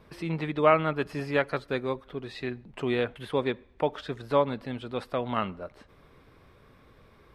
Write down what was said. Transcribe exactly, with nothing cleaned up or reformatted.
jest indywidualna decyzja każdego, który się czuje w cudzysłowie pokrzywdzony tym, że dostał mandat.